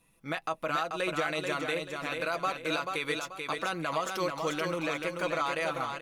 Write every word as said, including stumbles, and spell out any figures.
ਮੈਂ ਅਪਰਾਧ ਲਈ ਜਾਣੇ ਜਾਂਦੇ ਹੈਦਰਾਬਾਦ ਇਲਾਕੇ ਵਿੱਚ ਆਪਣਾ ਨਵਾਂ ਸਟੋਰ ਖੋਲ੍ਹਣ ਨੂੰ ਲੈ ਕੇ ਘਬਰਾ ਰਿਹਾ ਹਾਂ।